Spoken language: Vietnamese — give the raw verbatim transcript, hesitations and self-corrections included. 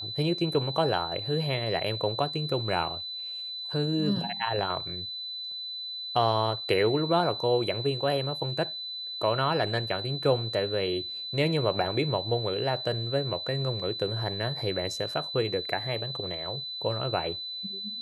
Thứ nhất tiếng Trung nó có lợi, thứ hai là em cũng có tiếng Trung rồi, thứ Ừ. ba là ờ, kiểu lúc đó là cô giảng viên của em á phân tích, cô nói là nên chọn tiếng Trung, tại vì nếu như mà bạn biết một ngôn ngữ Latin với một cái ngôn ngữ tượng hình á thì bạn sẽ phát huy được cả hai bán cầu não, cô nói vậy.